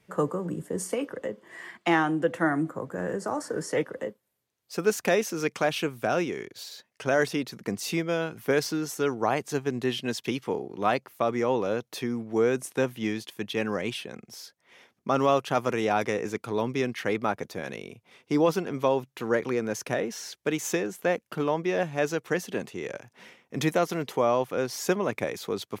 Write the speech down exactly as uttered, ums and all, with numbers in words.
Coca leaf is sacred, and the term coca is also sacred. So this case is a clash of values, clarity to the consumer versus the rights of Indigenous people, like Fabiola, to words they've used for generations. Manuel Chavarriaga is a Colombian trademark attorney. He wasn't involved directly in this case, but he says that Colombia has a precedent here. In two thousand twelve, a similar case was before